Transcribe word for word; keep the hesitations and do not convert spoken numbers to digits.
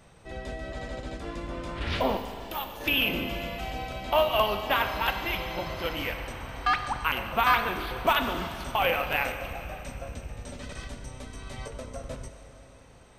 Oh, top vier. Oh, oh, das hat nicht funktioniert. Ein wahres Spannungsfeuerwerk.